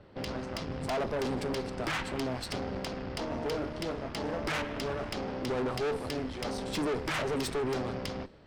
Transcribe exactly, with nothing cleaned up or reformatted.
Fala pra gente onde é que tá, deixa eu mostrar. Aqui, ó, tá guarda-roupa. Guarda-roupa, deixa eu ver, faz a vistoria lá.